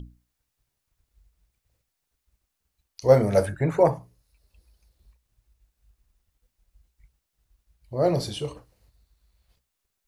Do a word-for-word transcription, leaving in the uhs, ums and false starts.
Ouais, mais on l'a vu qu'une fois. Ouais, non, c'est sûr.